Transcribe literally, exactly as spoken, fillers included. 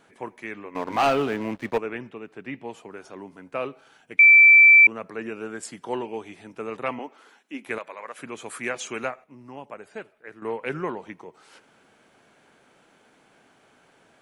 porque lo normal en un tipo de evento de este tipo sobre salud mental es que una pléyade de psicólogos y gente del ramo y que la palabra filosofía suela no aparecer, es lo, es lo lógico.